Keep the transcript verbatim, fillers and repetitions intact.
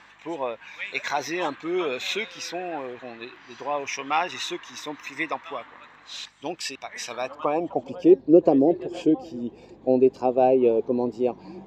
pour euh, écraser un peu euh, ceux qui sont, euh, ont des, des droits au chômage et ceux qui sont privés d'emploi, quoi. Donc c'est, ça va être quand même compliqué, notamment pour ceux qui ont des travails, euh, comment dire,